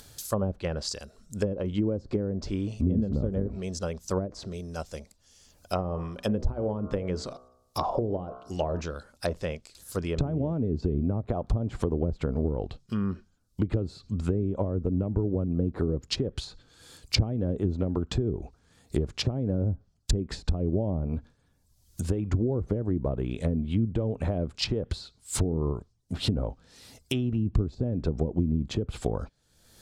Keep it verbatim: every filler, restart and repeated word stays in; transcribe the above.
from Afghanistan, that a U S guarantee means in certain areas means nothing. Threats mean nothing. Um, and the Taiwan thing is a whole lot larger, I think, for the immediate. Taiwan is a knockout punch for the Western world mm. because they are the number one maker of chips. China is number two. If China takes Taiwan, they dwarf everybody, and you don't have chips for, you know, eighty percent of what we need chips for.